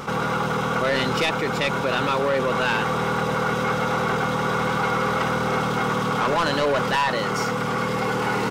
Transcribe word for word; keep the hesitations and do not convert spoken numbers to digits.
or an injector tick, but I'm not worried about that. I want to know what that is.